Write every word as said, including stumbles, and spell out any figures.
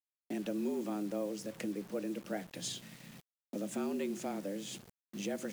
and to move on those that can be put into practice. Well, the Founding Fathers, Jefferson